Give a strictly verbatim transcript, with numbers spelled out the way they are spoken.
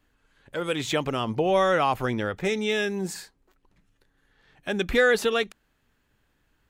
Everybody's jumping on board, offering their opinions. And the purists are like,